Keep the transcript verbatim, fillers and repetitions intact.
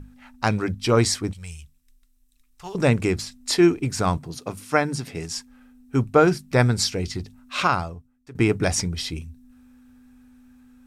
and rejoice with me." Paul then gives two examples of friends of his who both demonstrated how to be a blessing machine.